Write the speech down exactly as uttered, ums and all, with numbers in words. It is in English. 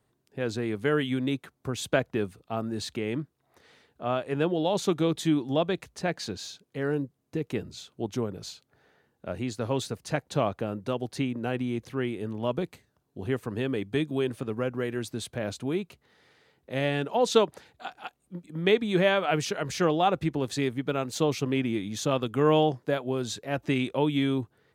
has a, a very unique perspective on this game. Uh, and then we'll also go to Lubbock, Texas. Aaron Dickens will join us. Uh, he's the host of Tech Talk on Double T ninety-eight point three in Lubbock. We'll hear from him. A big win for the Red Raiders this past week. And also, uh, maybe you have, I'm sure I'm sure a lot of people have seen, if you've been on social media, you saw the girl that was at the O U